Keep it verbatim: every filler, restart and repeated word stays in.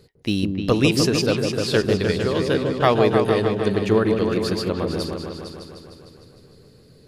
the belief systems of certain individuals, and probably the, the majority belief system on this one.